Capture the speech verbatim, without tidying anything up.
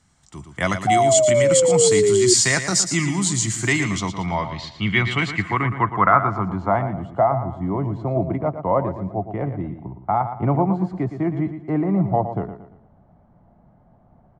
Ela criou os primeiros conceitos de setas e luzes de freio nos automóveis, invenções que foram incorporadas ao design dos carros e hoje são obrigatórias em qualquer veículo. Ah, e não vamos esquecer de Helene Hotter.